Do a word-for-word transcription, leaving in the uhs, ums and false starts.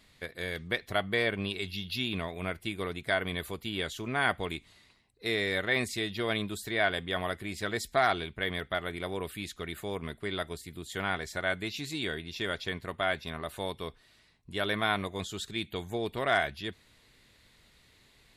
eh, beh, tra Berni e Gigino, un articolo di Carmine Fotia su Napoli. Eh, Renzi e i giovani industriali, abbiamo la crisi alle spalle, il Premier parla di lavoro, fisco, riforme, quella costituzionale sarà decisiva, vi diceva a centropagina la foto di Alemanno con su scritto voto Raggi.